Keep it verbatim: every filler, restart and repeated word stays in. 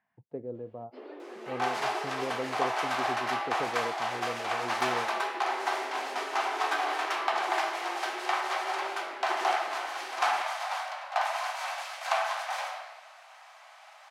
ঘুরতে গেলে বা অনেক সুন্দর বা ইন্টারেস্টিং কিছু যদি চোখে পড়ে তাহলে মোবাইল দিয়ে